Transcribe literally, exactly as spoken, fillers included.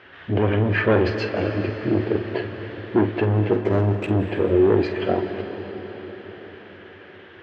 Morning forests are depleted, returning the planet into a wasteland.